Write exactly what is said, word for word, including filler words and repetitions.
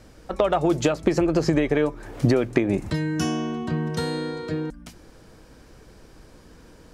ਤੁਹਾਡਾ ਹੋ ਜਸਪ੍ਰੀਤ ਸਿੰਘ, ਤੁਸੀਂ ਦੇਖ ਰਹੇ ਹੋ ਜੋਤ ਟੀਵੀ।